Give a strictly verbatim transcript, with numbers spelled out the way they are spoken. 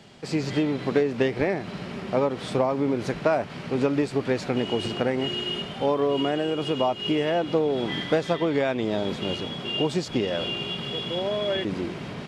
CCTV footage देख रहे हैं, अगर सुराग भी मिल सकता है तो जल्दी इसको ट्रेस करने की कोशिश करेंगे। और मैनेजरों से बात की है तो पैसा कोई गया नहीं है इसमें से, कोशिश की है जी।